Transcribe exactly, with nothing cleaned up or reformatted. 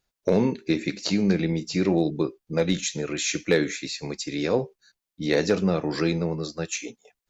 Он эффективно лимитировал бы наличный расщепляющийся материал ядерно-оружейного назначения.